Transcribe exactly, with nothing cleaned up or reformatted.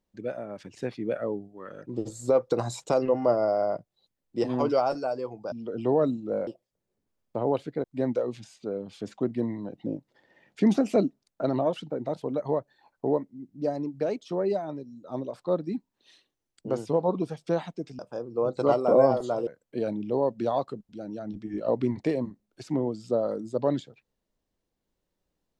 بقى فلسفي بقى و... بالظبط، انا حسيتها ان هم بيحاولوا يعلق عليهم بقى اللي هو ال... فهو الفكره جامده قوي في في سكويد جيم اتنين. في مسلسل انا ما اعرفش انت انت عارفه ولا لا، هو هو يعني بعيد شويه عن ال... عن الافكار دي، بس هو برضه فيها حته فاهم اللي هو انت تعلق عليه يعني اللي هو بيعاقب يعني يعني بي... او بينتقم، اسمه ذا بانشر.